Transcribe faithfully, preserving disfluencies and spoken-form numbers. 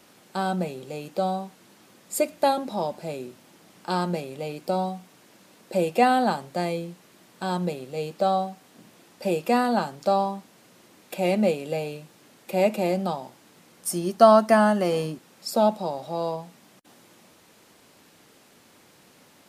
阿彌利多，悉耽婆毗，阿彌利多，毗迦蘭帝，阿彌利多，毗迦蘭多，茄彌利，茄茄羅，只多迦利，娑婆訶。